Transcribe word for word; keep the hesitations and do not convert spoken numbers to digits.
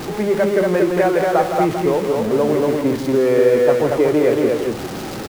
Που πήγε κάποια μερικά λεπτά πίσω, λόγω της κακοκαιρίας.